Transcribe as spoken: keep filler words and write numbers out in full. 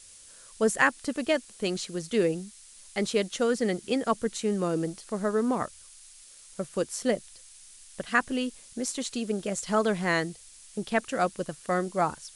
was apt to forget the thing she was doing, and she had chosen an inopportune moment for her remark. Her foot slipped, but happily Mister Stephen Guest held her hand and kept her up with a firm grasp.